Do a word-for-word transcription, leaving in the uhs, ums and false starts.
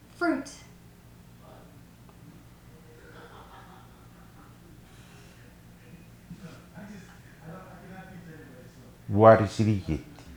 Fruit. Guardi Sirichetti.